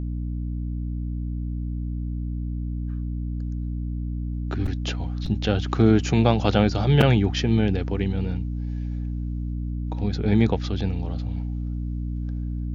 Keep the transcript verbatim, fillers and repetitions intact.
그쵸. 진짜 그 중간 과정에서 한 명이 욕심을 내버리면은 거기서 의미가 없어지는 거라서.